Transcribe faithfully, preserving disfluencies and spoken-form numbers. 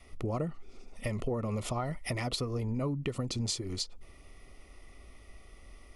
water and pour it on the fire, and absolutely no difference ensues.